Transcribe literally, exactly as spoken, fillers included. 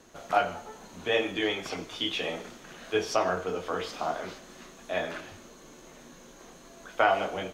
I've been doing some teaching this summer for the first time, and found that when